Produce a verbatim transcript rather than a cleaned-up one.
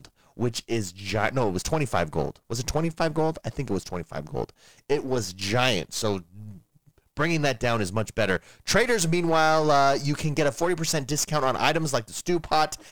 which is giant. No, it was twenty-five gold. Was it twenty-five gold? I think it was twenty-five gold. It was giant. So bringing that down is much better. Traders, meanwhile, uh, you can get a forty percent discount on items like the stew pot